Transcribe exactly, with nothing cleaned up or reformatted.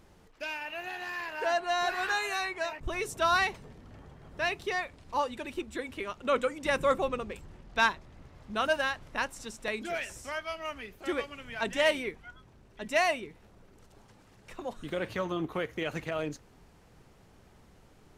Please die. Thank you. Oh, you gotta keep drinking. No, don't you dare throw vomit on me. Bad. None of that. That's just dangerous. Do it. Throw vomit on me. Throw Do vomit it. On me. I, I dare you. you. I dare you. Come on. You gotta kill them quick. The other Galleons.